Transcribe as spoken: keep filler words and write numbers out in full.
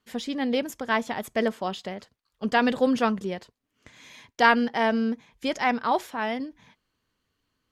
verschiedenen Lebensbereiche als Bälle vorstellt und damit rumjongliert, dann ähm, wird einem auffallen,